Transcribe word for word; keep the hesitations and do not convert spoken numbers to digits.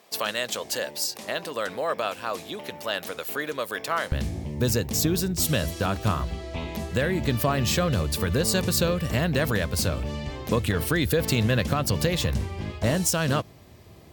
financial tips, and to learn more about how you can plan for the freedom of retirement, visit susan smith dot com. There you can find show notes for this episode and every episode. Book your free fifteen minute consultation and sign up